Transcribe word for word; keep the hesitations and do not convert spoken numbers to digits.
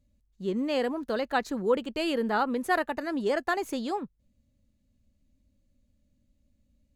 எந்நேரமும் தொலைக்காட்சி ஓடிக்கிட்டே இருந்தா மின்சார கட்டணம் ஏறத்தானே செய்யும்?